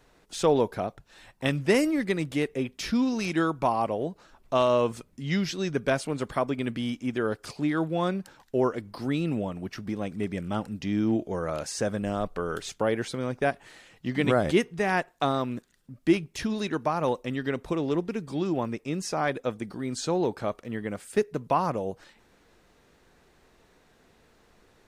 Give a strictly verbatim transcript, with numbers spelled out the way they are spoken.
Solo cup. And then you're going to get a two-liter bottle of, usually the best ones are probably going to be either a clear one or a green one, which would be like maybe a Mountain Dew or a seven up or a Sprite or something like that. You're going right. to get that um, big two-liter bottle, and you're going to put a little bit of glue on the inside of the green Solo cup, and you're going to fit the bottle